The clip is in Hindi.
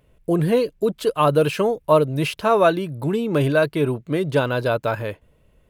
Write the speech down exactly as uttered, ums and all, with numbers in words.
उन्हें उच्च आदर्शों और निष्ठा वाली गुणी महिला के रूप में जाना जाता है।